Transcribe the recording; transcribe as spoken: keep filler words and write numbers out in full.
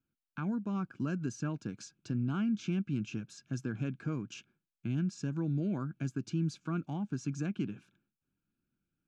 Auerbach led the Celtics to nine championships as their head coach and several more as the team's front office executive.